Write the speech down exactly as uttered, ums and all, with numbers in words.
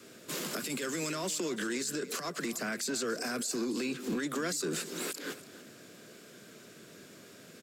I think everyone also agrees that property taxes are absolutely regressive.